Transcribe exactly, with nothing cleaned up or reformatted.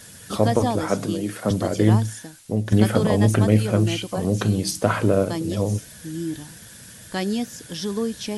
يخبط غزالة لحد ما في يفهم قشطة بعدين. терраса, ممكن يفهم которая أو ممكن ما рассматриваемая يفهمش، эту أو ممكن картину. يستحلى إن هو Конец, конец жилой части